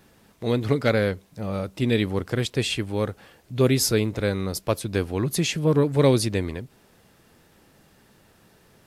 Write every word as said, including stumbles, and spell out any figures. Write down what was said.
Momentul în care uh, tinerii vor crește și vor dori să intre în spațiul de evoluție și vor, vor auzi de mine.